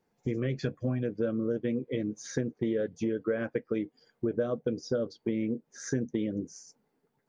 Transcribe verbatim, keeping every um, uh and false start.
He makes a point of them living in Scythia geographically without themselves being Scythians.